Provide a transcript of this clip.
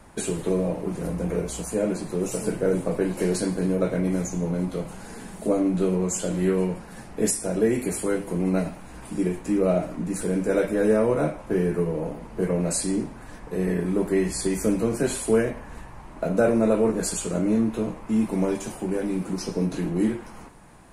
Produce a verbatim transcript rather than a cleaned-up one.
sobre todo últimamente en redes sociales y todo eso, acerca del papel que desempeñó la Canina en su momento cuando salió esta ley, que fue con una directiva diferente a la que hay ahora, pero, pero aún así eh, lo que se hizo entonces fue dar una labor de asesoramiento y, como ha dicho Julián, incluso contribuir